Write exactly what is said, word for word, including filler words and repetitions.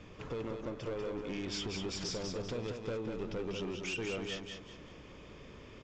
pełną kontrolą i służby są gotowe w pełni do tego, żeby przyjąć